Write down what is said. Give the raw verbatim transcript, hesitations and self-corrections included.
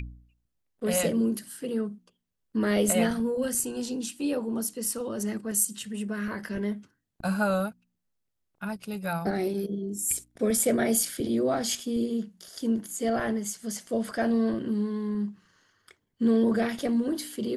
por ser É, muito frio. Mas na é. rua, assim, a gente via algumas pessoas, né, com esse tipo de barraca, né? Aham. Ai, que legal. Mas por ser mais frio, acho que, que, sei lá, né, se você for ficar num, num, num lugar que é muito frio,